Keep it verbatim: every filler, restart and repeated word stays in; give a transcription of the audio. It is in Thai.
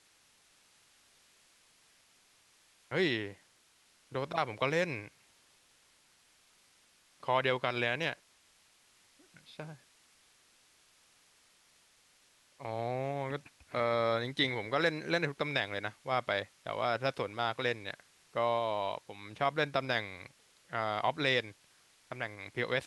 เฮ้ยโดตาผมก็เล่นคอเดียวกันแล้วเนี่ยใช่อ๋อก็เออจริงๆผมก็เล่นเล่นในทุกตำแหน่งเลยนะว่าไปแต่ว่าถ้าส่วนมากเล่นเนี่ยก็ผมชอบเล่นตำแหน่งอ่าออฟเลนตำแหน่ง พี โอ เอส